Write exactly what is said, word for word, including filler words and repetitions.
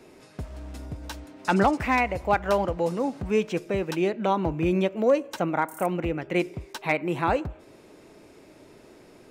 អំឡុងខែដែលគាត់រងរបួសនោះវាជាពេលវេលាដ៏មមាញឹកមួយសម្រាប់ក្រុម Real Madrid ហេតុនេះហើយ